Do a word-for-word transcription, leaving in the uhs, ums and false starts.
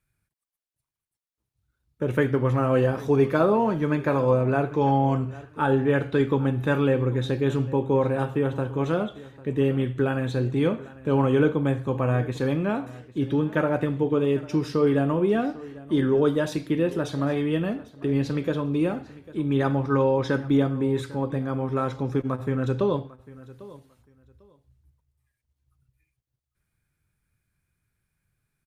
Perfecto, pues nada, oye, adjudicado. Yo me encargo de hablar con Alberto y convencerle, porque sé que es un poco reacio a estas cosas, que tiene mil planes el tío. Pero bueno, yo le convenzco para que se venga y tú encárgate un poco de Chuso y la novia. Y luego ya si quieres, la semana que viene, te vienes a mi casa un día y miramos los Airbnbs cuando tengamos las confirmaciones de todo.